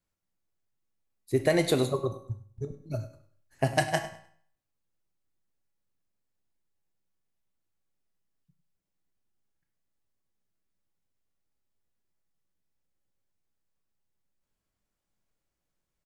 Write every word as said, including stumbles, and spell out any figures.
Si están hechos los ojos.